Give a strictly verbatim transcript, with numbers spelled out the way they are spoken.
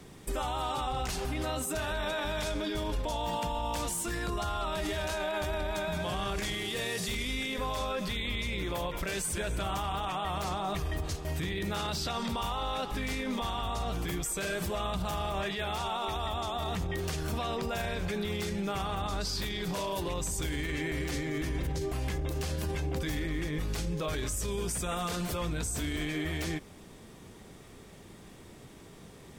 І на землю посилає. Маріє, Діво, Діво пресвята, ти наша мати, мати все благая. Хвалебні наші голоси ти до Ісуса донеси.